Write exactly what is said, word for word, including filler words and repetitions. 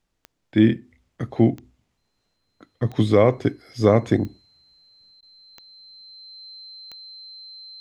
D. Akku, Akkusating.